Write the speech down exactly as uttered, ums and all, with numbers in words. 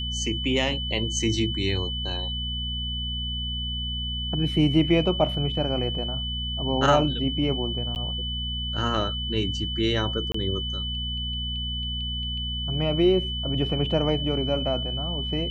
CPI and CGPA होता है। अभी सीजीपीए तो पर सेमेस्टर का लेते हैं ना, अब हाँ ओवरऑल मतलब जीपीए बोलते हैं ना। हाँ नहीं, जीपीए यहाँ पे तो नहीं होता। हमें अभी अभी जो सेमेस्टर वाइज जो रिजल्ट आते हैं ना, उसे